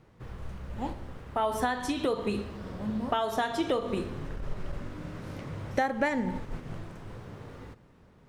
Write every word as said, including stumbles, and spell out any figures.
पावसाची टोपी. पावसाची टोपी. टर्बन.